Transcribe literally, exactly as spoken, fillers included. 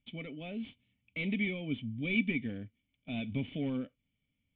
what it was. N W O was way bigger uh, before